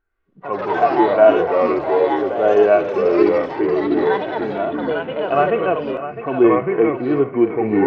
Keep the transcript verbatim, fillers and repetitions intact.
And I think that's probably a really good thing.